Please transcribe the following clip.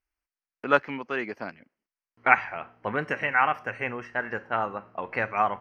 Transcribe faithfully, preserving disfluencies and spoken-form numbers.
لكن بطريقة ثانية. أحا طب أنت الحين عرفت الحين وش هرجة هذا أو كيف عارف؟